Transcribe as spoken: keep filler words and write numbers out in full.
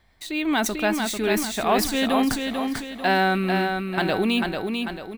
geschrieben, also klassische juristische Ausbildung, Ausbildung ähm, ähm, an der Uni, an der Uni, an der Uni.